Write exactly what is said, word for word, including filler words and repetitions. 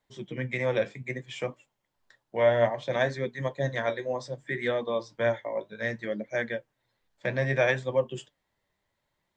ستمائة جنيه ولا ألفين جنيه في الشهر، وعشان عايز يوديه مكان يعلمه مثلا في رياضة سباحة ولا نادي ولا حاجة، فالنادي ده عايز له برضه اشتراك.